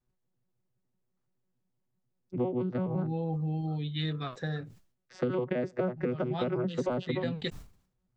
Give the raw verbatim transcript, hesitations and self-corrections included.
वो हो ये बात है। स्लो गैस का कृतम भगवान करुणा हमें इस सुभाषितम। फ्रीडम के